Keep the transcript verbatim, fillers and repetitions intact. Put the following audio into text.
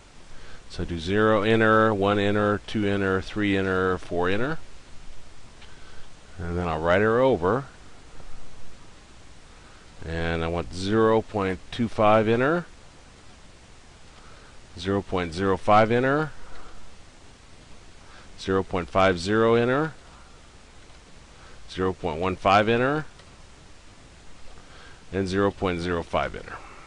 So do zero enter, one enter, two enter, three enter, four enter. And then I'll write her over. And I want zero point two five enter, zero point zero five enter, zero point five zero enter, zero point one five enter, and zero point zero five enter.